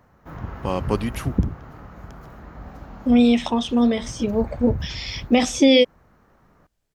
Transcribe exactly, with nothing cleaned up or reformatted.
Pas, pas du tout. Oui, franchement, merci beaucoup. Merci